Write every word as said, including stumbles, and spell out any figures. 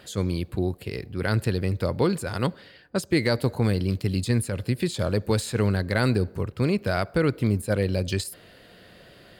Somipu, che durante l'evento a Bolzano ha spiegato come l'intelligenza artificiale può essere una grande opportunità per ottimizzare la gestione